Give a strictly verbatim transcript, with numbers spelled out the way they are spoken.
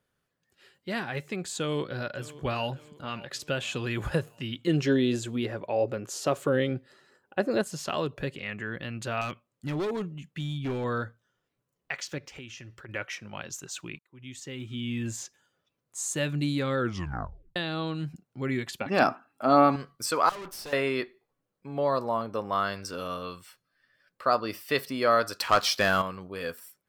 Yeah, I think so uh, as well, um, especially with the injuries we have all been suffering. I think that's a solid pick, Andrew. And uh, you know, what would be your expectation production-wise this week? Would you say he's seventy yards down? What do you expect? Yeah, um, so I would say more along the lines of probably fifty yards, a touchdown with